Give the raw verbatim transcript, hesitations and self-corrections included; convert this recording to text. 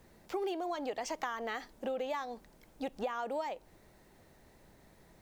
พรุ่งนี้เมื่อวันหยุดราชการนะรู้หรือยังหยุดยาวด้วย